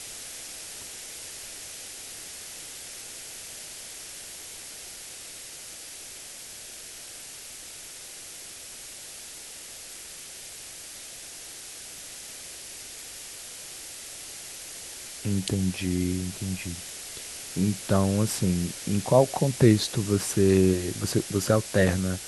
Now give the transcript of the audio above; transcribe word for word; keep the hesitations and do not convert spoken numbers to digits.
Entendi, entendi. Então, assim, em qual contexto você você, você alterna